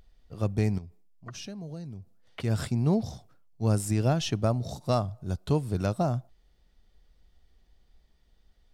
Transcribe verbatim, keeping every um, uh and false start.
רבנו, משה מורנו, כי החינוך הוא הזירה שבה מוכרע לטוב ולרע